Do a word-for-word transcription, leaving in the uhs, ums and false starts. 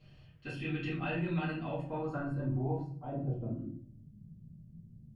dass wir mit dem allgemeinen Aufbau seines Entwurfs einverstanden